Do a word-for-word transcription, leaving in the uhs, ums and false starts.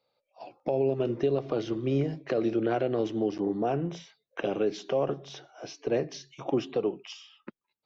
El poble manté la fesomia que li donaren els musulmans: carrers torts, estrets i costeruts.